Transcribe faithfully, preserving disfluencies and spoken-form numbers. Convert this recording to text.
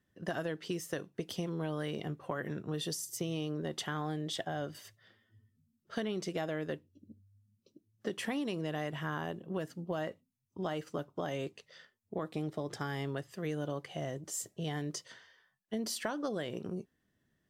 the other piece that became really important was just seeing the challenge of putting together the the training that I had had with what life looked like working full time with three little kids and and struggling.